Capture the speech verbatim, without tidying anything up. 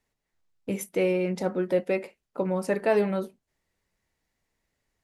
este, en Chapultepec, como cerca de unos